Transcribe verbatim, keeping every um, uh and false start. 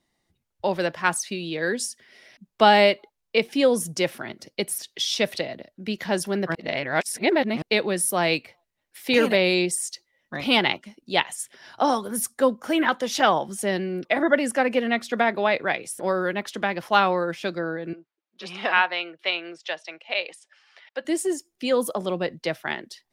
over the past few years, but it feels different. It's shifted because when the it was like fear-based right. panic. Yes. Oh, let's go clean out the shelves and everybody's got to get an extra bag of white rice or an extra bag of flour or sugar and just yeah. having things just in case. But this is feels a little bit different.